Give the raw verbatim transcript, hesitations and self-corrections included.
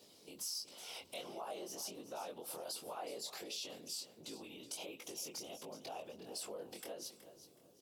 It's, and why is this even valuable for us? Why, as Christians, do we need to take this example and dive into this word? Because